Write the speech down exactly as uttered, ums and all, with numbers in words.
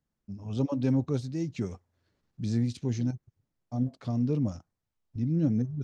O zaman demokrasi değil ki o. Bizi hiç boşuna kan- kandırma. Bilmiyorum ne diyorsun?